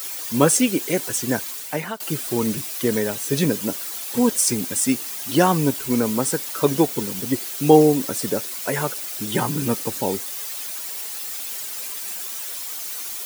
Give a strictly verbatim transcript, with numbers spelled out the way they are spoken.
ꯃꯁꯤꯒꯤ ꯑꯦꯞ ꯑꯁꯤꯅ ꯑꯩꯍꯥꯛꯀꯤ ꯐꯣꯟꯒꯤ ꯀꯦꯃꯦꯔꯥ ꯁꯤꯖꯤꯟꯅꯗꯨꯅ ꯄꯣꯠꯁꯤꯡ ꯑꯁꯤ ꯌꯥꯝꯅ ꯊꯨꯅ ꯃꯁꯛ ꯈꯪꯗꯣꯛꯄ ꯉꯝꯕꯒꯤ ꯃꯑꯣꯡ ꯑꯁꯤꯗ ꯑꯩꯍꯥꯛ ꯌꯥꯝꯅ ꯉꯛꯄ ꯐꯥꯎꯏ ꯫